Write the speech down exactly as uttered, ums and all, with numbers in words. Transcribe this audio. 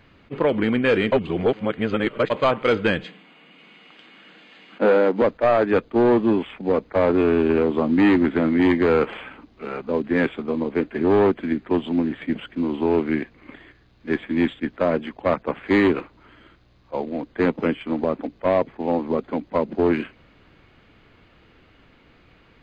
um problema inerente ao movimento. Boa tarde, presidente. É, boa tarde a todos, boa tarde aos amigos e amigas é, da audiência da noventa e oito, de todos os municípios que nos ouvem nesse início de tarde de quarta-feira. Há algum tempo a gente não bate um papo, vamos bater um papo hoje